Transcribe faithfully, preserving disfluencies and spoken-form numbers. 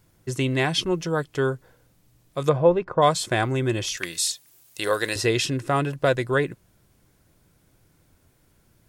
is the National Director of the Holy Cross Family Ministries, the organization founded by the great